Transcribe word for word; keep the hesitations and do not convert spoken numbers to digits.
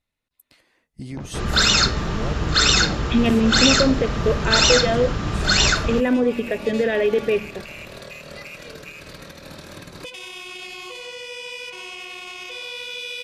En el mismo contexto, ha apoyado es la modificación de la ley de pesca.